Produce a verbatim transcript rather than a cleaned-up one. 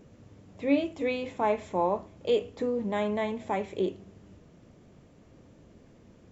three three five four eight two nine nine five eight